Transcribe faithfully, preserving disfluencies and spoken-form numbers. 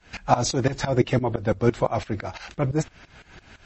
Uh, so that's how they came up with the Bird for Africa. But this